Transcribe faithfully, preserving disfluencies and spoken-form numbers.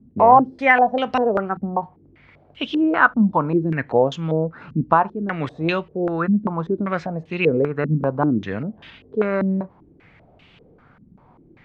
Όχι, αλλά θέλω πάρα πολύ να πω. Εκεί απομφωνίζανε κόσμο. Υπάρχει ένα μουσείο που είναι το Μουσείο των Βασανιστήριων, λέγεται Edinburgh Dungeon. Και